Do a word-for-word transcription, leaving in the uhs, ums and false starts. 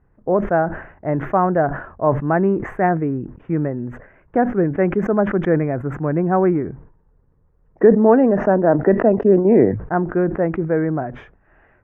author and founder of Money Savvy Humans. Catherine, thank you so much for joining us this morning. How are you? Good morning, Asanda. I'm good, thank you. And you? I'm good, thank you very much.